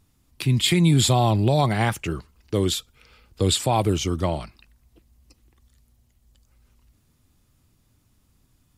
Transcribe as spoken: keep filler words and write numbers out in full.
continues on long after those, those fathers are gone.